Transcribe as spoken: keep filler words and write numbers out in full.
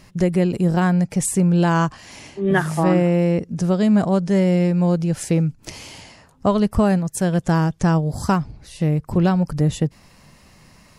דגל איראן כסמלה. נכון. ודברים מאוד מאוד יפים. אורלי כהן עוצרת התערוכה שכולה מוקדשת